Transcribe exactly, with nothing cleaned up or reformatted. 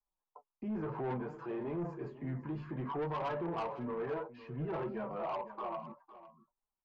Diese Form des Trainings ist üblich für die Vorbereitung auf neue, schwierigere Aufgaben.